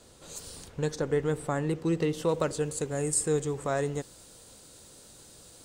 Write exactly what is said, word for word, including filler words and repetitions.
next update में finally पूरी तरीके सौ परसेंट से गाइस जो फायर इंजन